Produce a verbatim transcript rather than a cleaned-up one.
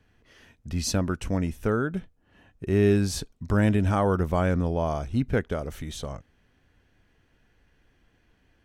December twenty-third is Brandon Howard of I Am the Law. He picked out a few songs.